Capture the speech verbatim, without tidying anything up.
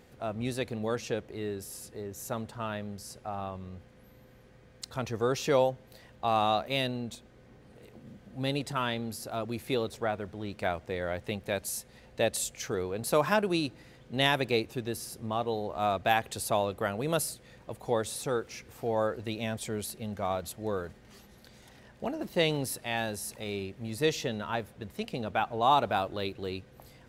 Uh, music and worship is, is sometimes um, controversial, uh, and many times uh, we feel it's rather bleak out there. I think that's, that's true. And so how do we navigate through this muddle uh, back to solid ground? We must, of course, search for the answers in God's Word. One of the things as a musician I've been thinking about a lot about lately